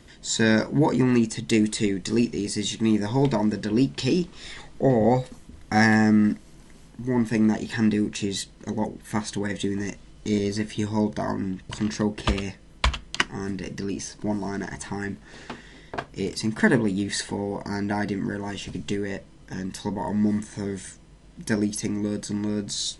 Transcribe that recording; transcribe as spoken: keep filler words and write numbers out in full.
So what you'll need to do to delete these is you can either hold on the delete key, or um, one thing that you can do, which is a lot faster way of doing it, is if you hold down Control K and it deletes one line at a time. It's incredibly useful, and I didn't realise you could do it until about a month of deleting loads and loads